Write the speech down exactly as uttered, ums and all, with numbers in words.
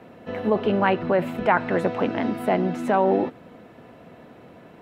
looking like with doctor's appointments. And so